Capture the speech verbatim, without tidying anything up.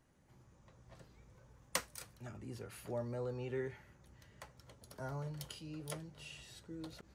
Now these are four millimeter Allen key wrench screws.